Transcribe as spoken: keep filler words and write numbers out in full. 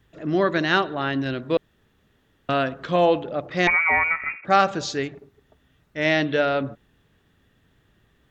more of an outline than a book, uh, called A Path to Prophecy. And uh,